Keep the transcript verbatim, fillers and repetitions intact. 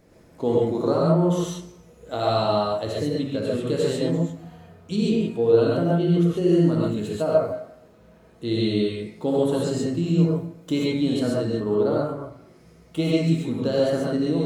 concurramos a esta invitación que hacemos y podrán también ustedes manifestar eh, cómo se han sentido, qué piensan del programa, qué dificultades han tenido.